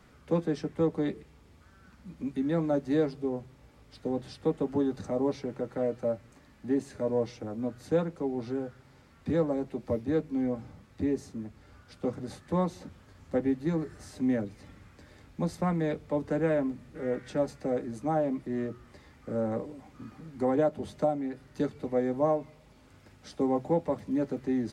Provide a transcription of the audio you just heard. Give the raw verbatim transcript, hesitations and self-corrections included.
Кто-то еще только имел надежду, что вот что-то будет хорошее, какая-то весть хорошая. Но церковь уже пела эту победную песню, что Христос победил смерть. Мы с вами повторяем часто и знаем, и э, говорят устами тех, кто воевал, что в окопах нет атеистов.